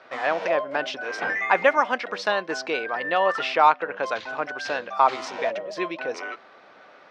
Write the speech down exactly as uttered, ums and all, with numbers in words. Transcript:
I don't think I've mentioned this. I've never one hundred percented this game. I know it's a shocker because I've one hundred percented, obviously, Banjo-Kazooie because